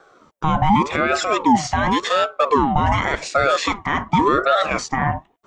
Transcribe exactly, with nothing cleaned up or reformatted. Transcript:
قابل توجه دوستانی که به دنبال افزایش قد او هستند